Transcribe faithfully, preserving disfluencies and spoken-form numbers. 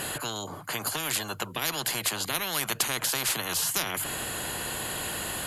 conclusion that the Bible teaches not only that taxation is theft,